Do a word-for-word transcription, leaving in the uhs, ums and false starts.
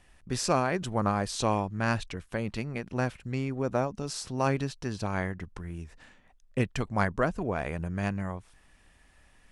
Besides, when I saw Master fainting, it left me without the slightest desire to breathe. It took my breath away in a manner of